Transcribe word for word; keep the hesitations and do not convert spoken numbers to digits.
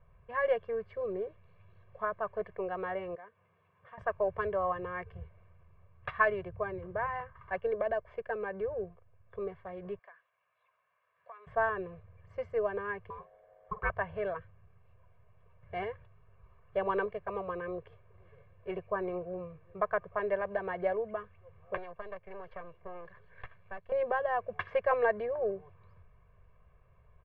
Hali ya kiuchumi kwa hapa kwetu Tungamalenga, hasa kwa upande wa wanawake, hali ilikuwa ni mbaya, lakini baada ya kufika mradi huu tumefaidika. Kwa mfano, sisi wanawake kupata hela eh ya mwanamke kama mwanamke ilikuwa ni ngumu, mpaka tupande labda majaruba kwenye upande wa kilimo cha mpunga. Lakini baada ya kufika mradi huu